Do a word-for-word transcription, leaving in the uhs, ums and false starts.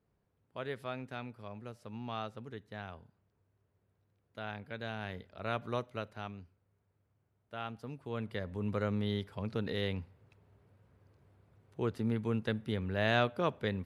พอได้ฟังธรรมของพระสัมมาสัมพุทธเจ้าต่างก็ได้รับรสพระธรรมตามสมควรแก่บุญบารมีของตนเองผู้ที่มีบุญเต็มเปี่ยมแล้วก็เป็น